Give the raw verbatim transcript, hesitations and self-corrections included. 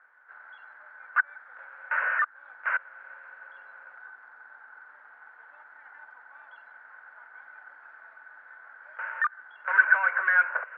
Somebody calling command.